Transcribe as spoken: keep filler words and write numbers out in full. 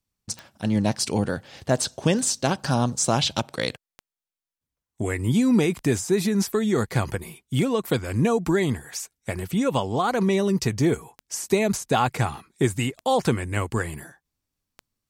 on your next order. That's quince.com slash upgrade. When you make decisions for your company, you look for the no-brainers. And if you have a lot of mailing to do, Stamps dot com is the ultimate no-brainer.